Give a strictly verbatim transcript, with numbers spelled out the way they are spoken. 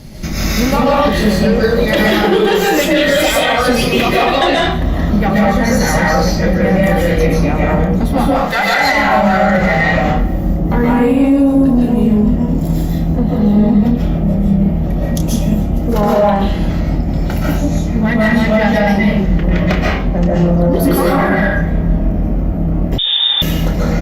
Are you Laura? What's your name? Who's Connor?